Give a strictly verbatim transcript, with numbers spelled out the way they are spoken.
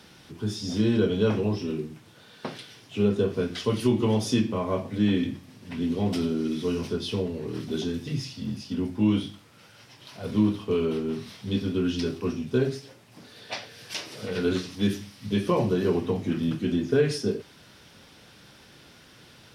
de préciser la manière dont je, je l'interprète. Je crois qu'il faut commencer par rappeler les grandes orientations de la génétique, ce qui, ce qui l'oppose à d'autres euh, méthodologies d'approche du texte. Euh, la génétique des, des formes, d'ailleurs, autant que des, que des textes.